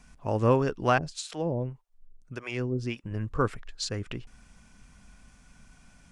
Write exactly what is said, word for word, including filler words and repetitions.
Although it lasts long, the meal is eaten in perfect safety.